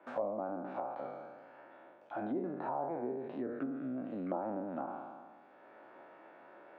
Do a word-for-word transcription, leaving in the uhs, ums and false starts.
von meinem Vater. An jedem Tage werdet ihr bitten in meinem Namen.